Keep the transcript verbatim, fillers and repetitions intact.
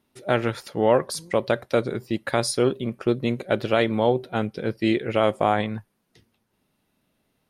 Earthworks protected the castle, including a dry moat and the ravine.